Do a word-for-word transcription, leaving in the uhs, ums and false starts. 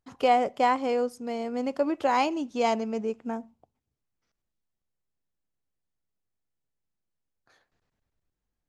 क्या क्या है उसमें? मैंने कभी ट्राई नहीं किया एनिमे देखना।